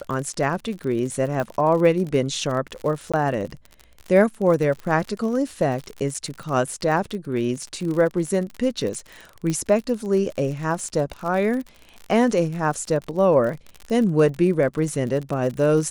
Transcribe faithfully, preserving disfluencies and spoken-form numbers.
on staff degrees that have already been sharpened or flatted. Therefore, their practical effect is to cause staff degrees to represent pitches, respectively a half step higher and a half step lower than would be represented by those